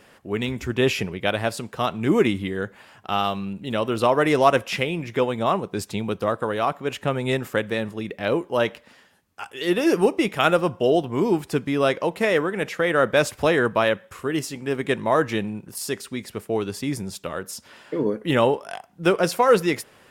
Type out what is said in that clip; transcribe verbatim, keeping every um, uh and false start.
winning tradition. We got to have some continuity here. Um, you know, there's already a lot of change going on with this team with Darko Rajakovic coming in, Fred VanVleet out. Like, it, is, it would be kind of a bold move to be like, okay, we're going to trade our best player by a pretty significant margin six weeks before the season starts. You know, the, as far as the